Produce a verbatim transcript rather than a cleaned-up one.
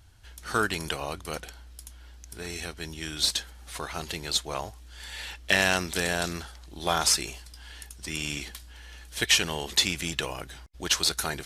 herding dog, but they have been used for hunting as well. And then Lassie, the fictional T V dog, which was a kind of